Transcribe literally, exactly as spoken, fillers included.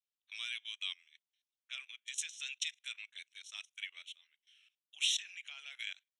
हमारे गोदाम में, कर्म जिसे संचित कर्म कहते हैं शास्त्रीय भाषा में, उससे निकाला गया